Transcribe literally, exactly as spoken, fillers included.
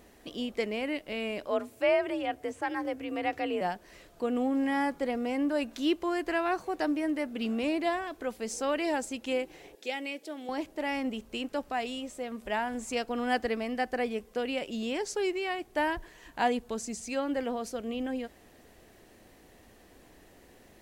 y tener eh, orfebres y artesanas de primera calidad, con un tremendo equipo de trabajo también de primera, profesores, así que, que han hecho muestras en distintos países, en Francia, con una tremenda trayectoria, y eso hoy día está a disposición de los osorninos y